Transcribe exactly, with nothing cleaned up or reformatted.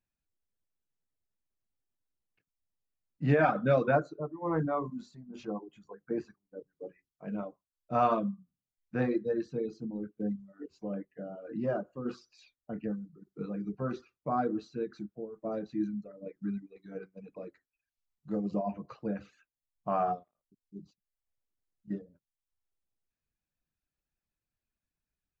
Yeah, no, that's everyone I know who's seen the show, which is like basically everybody I know. Um, they they say a similar thing where it's like, uh, yeah, first I can't remember, but like the first five or six or four or five seasons are like really really good, and then it like goes off a cliff. Uh, it's yeah,